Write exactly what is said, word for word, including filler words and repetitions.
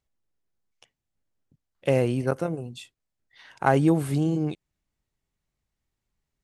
É, exatamente. Aí eu vim.